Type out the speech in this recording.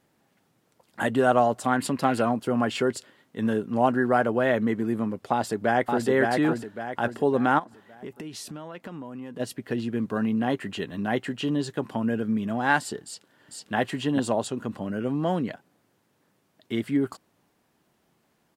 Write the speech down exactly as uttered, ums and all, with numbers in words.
I do that all the time. Sometimes I don't throw my shirts in the laundry right away. I maybe leave them in a plastic bag for plastic a day bag, or two. Bag, I pull them out. If they smell like ammonia, that's because you've been burning nitrogen, and nitrogen is a component of amino acids. Nitrogen is also a component of ammonia. If you're